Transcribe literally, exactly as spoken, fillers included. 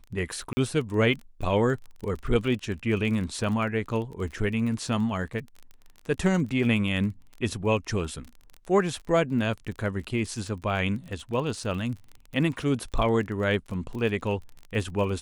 The exclusive right, power, or privilege of dealing in some article or trading in some market. The term dealing in is well chosen, for it is broad enough to cover cases of buying as well as selling, and includes power derived from political as well as